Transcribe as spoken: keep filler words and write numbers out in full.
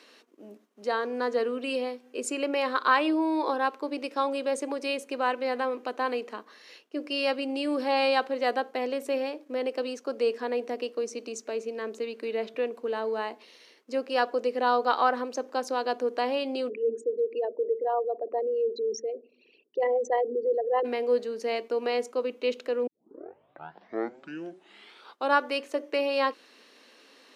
जानना ज़रूरी है, इसीलिए मैं यहाँ आई हूँ और आपको भी दिखाऊंगी। वैसे मुझे इसके बारे में ज़्यादा पता नहीं था, क्योंकि अभी न्यू है या फिर ज़्यादा पहले से है। मैंने कभी इसको देखा नहीं था कि कोई सिटी स्पाइसी नाम से भी कोई रेस्टोरेंट खुला हुआ है, जो कि आपको दिख रहा होगा। और हम सबका स्वागत होता है न्यू ड्रिंक से, जो कि आपको दिख रहा होगा। पता नहीं ये जूस है क्या है, शायद मुझे लग रहा है मैंगो जूस है। तो मैं इसको भी टेस्ट करूँगी। और आप देख सकते हैं यहाँ